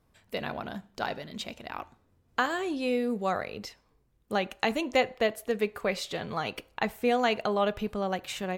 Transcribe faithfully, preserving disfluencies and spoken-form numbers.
then I want to dive in and check it out. Are you worried? Like, I think that that's the big question. Like, I feel like a lot of people are like, should I